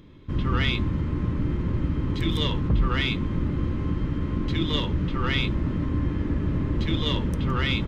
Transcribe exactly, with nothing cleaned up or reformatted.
Terrain. Too low. Terrain. Too low. Terrain. Too low. Terrain.